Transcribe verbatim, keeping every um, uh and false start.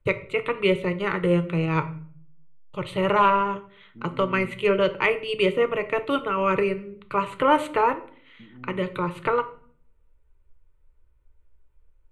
cek-cek kan biasanya ada yang kayak Coursera atau my Mm-mm. skill dot i d. Biasanya mereka tuh nawarin kelas-kelas kan. Mm-mm. Ada kelas kelas